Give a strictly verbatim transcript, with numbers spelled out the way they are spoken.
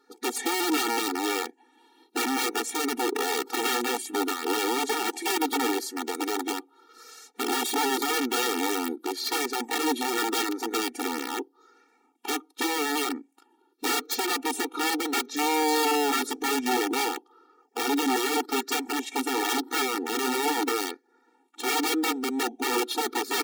그때 세일을 만드는데 남자가 세일을 들어가시면 제가 어떻게 해야 될지 모르겠습니다. 그런데 열심히 사는데 그 시간이 참 빠르게 지나간다는 생각이 들어요. 박정희님, 야채나 버섯 가운데 맛집에서 보여주려고 어느덧 내일부터 짬뽕 시켜서 왕따 그러네요. 네. 저녁만 못 먹고 집에 가서